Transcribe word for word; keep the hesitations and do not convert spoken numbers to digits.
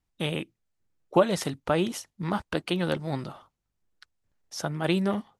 Eh, ¿cuál es el país más pequeño del mundo? ¿San Marino,